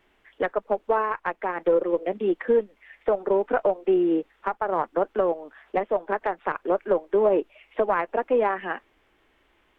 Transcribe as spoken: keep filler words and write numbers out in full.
แล้วก็พบว่าอาการโดยรวมนั้นดีขึ้นทรงรู้พระองค์ดีพระประหลอดลดลงและทรงพระกรรษะลดลงด้วยถวายพระกยาหะ